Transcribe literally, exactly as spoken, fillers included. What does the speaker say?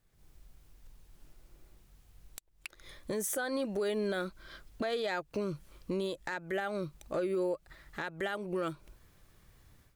Nsani buenna kpɛ́ yakun ni ablaŋu ɔyɔ ablaŋ gburaŋ.